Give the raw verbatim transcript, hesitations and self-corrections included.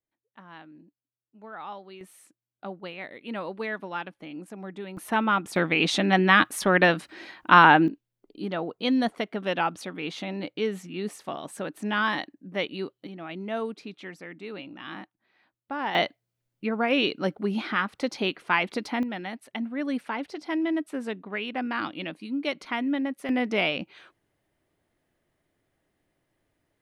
um, we're always aware, you know, aware of a lot of things, and we're doing some observation, and that sort of, um, you know, in the thick of it observation is useful. So it's not that you, you know, I know teachers are doing that, but you're right. Like we have to take five to ten minutes, and really five to ten minutes is a great amount. You know, if you can get ten minutes in a day,